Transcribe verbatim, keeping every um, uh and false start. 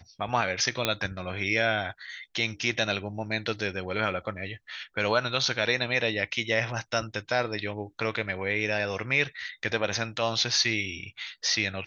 Vamos a ver si con la tecnología, quien quita en algún momento te, te vuelves a hablar con ellos. Pero bueno, entonces Karina, mira, ya aquí ya es bastante tarde, yo creo que me voy a ir a dormir. ¿Qué te parece entonces si, si en